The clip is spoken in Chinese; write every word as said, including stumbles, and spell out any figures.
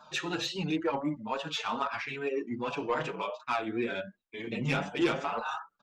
球的吸引力要比羽毛球强嘛，还是因为羽毛球玩久了它有点有点厌厌烦了？